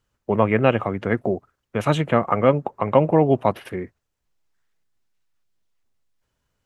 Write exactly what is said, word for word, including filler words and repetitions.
워낙 옛날에 가기도 했고, 근데 사실 그냥 안 간, 안 간 거라고 봐도 돼.